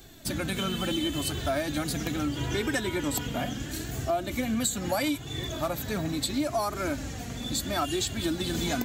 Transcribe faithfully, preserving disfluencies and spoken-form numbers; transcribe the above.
secretary के level पर delegate हो सकता है, जॉइंट सेक्रेटरी के लेवल पे भी डेलीगेट हो सकता है, लेकिन इनमें सुनवाई हर हफ्ते होनी चाहिए और इसमें आदेश भी जल्दी जल्दी आने